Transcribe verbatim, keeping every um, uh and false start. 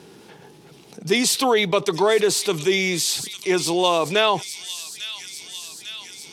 These three, but the greatest of these is love. Now,